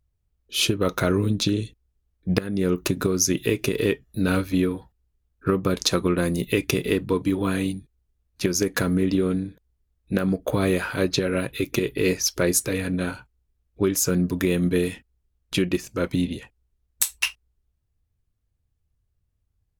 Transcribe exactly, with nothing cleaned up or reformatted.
Sheebah Karungi, Daniel Kigozi aka Navio, Robert Chagulanyi aka Bobi Wine, Jose Chameleone, Namukwaya Hajara aka Spice Diana, Wilson Bugembe, Judith Babirye.